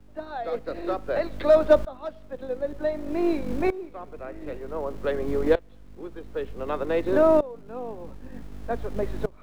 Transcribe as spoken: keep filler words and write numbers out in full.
Die. Doctor, stop that. They'll close up the hospital and they'll blame me, me. Stop it, I tell you. No one's blaming you yet. Who is this patient? Another native? No, no. That's what makes it so